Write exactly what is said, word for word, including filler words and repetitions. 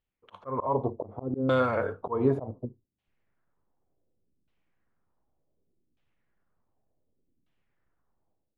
تختار الارض تكون حاجه كويسه.